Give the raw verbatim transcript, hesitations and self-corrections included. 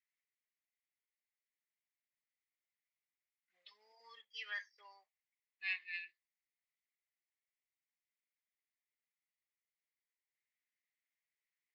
दूर की वस्तु। हुँ, हुँ।